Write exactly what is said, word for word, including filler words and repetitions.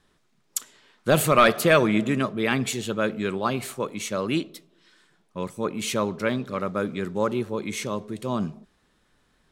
Therefore I tell you, do not be anxious about your life, what you shall eat, or what you shall drink, or about your body, what you shall put on.